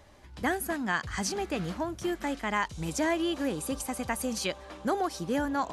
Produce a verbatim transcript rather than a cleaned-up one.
ダンさんが初めて日本球界からメジャーリーグへ移籍させた選手、野茂英雄のお